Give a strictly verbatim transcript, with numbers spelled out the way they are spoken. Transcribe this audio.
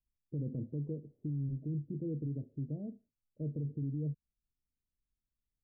pero tampoco sin ningún tipo de privacidad, o preferirías